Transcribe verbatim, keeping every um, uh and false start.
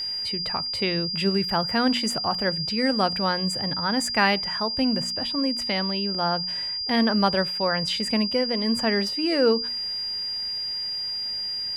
to talk to Julie Falcone. She's the author of Dear Loved Ones, An Honest Guide to Helping the Special Needs Family You Love, and a mother of four. And she's going to give an insider's view